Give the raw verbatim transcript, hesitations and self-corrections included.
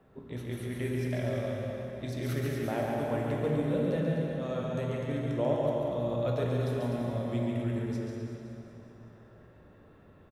If, if it is uh, is if it is mapped to multiple users, then uh, then it will block uh, other users from uh, being included in the system.